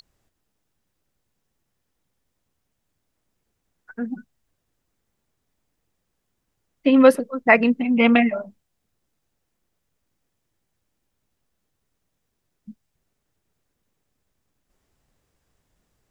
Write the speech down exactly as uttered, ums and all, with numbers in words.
Uhum. Sim, você consegue entender melhor.